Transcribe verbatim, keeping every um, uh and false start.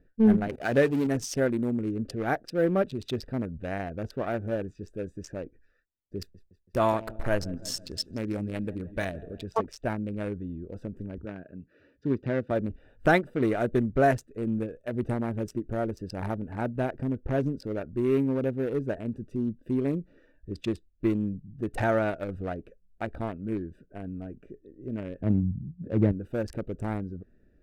Mm. And like, I don't think you necessarily normally interact very much. It's just kind of there. That's what I've heard. It's just there's this like this dark presence, just maybe on the end of your bed, or just like standing over you, or something like that. And it's always terrified me. Thankfully, I've been blessed in that every time I've had sleep paralysis, I haven't had that kind of presence or that being or whatever it is, that entity feeling. It's just been the terror of like, I can't move. And like, you know, and again, the first couple of times of